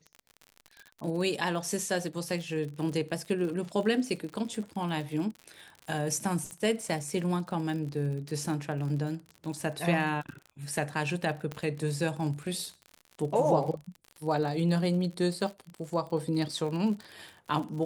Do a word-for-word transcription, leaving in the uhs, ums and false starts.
Oui, alors c'est ça, c'est pour ça que je demandais. Parce que le, le problème, c'est que quand tu prends l'avion, euh, Stansted, c'est assez loin quand même de, de Central London. Donc ça te fait, Ah, un- ça te rajoute à peu près deux heures en plus pour pouvoir, re- oh, voilà, une heure et demie, deux heures pour pouvoir revenir sur Londres. Ah, bon,